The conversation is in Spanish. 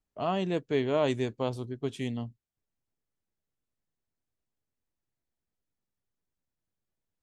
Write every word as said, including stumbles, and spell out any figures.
Ay, le pegáis de paso, qué cochino.